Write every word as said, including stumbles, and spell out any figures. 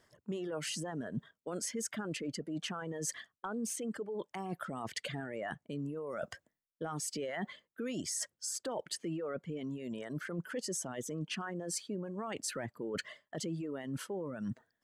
Miloš Zeman wants his country to be China's unsinkable aircraft carrier in Europe. Last year, Greece stopped the European Union from criticising China's human rights record at a U N forum.